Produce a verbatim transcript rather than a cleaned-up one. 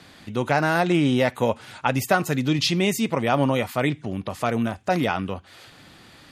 Doganali, ecco, a distanza di dodici mesi proviamo noi a fare il punto, a fare un tagliando.